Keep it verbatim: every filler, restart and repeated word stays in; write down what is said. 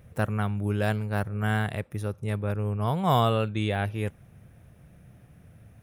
enam bulan karena episodenya baru nongol di akhir